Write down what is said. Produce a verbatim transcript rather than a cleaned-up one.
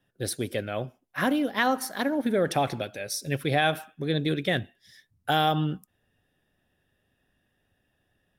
this weekend, though. How do you, Alex? I don't know if we've ever talked about this, and if we have, we're going to do it again. Um,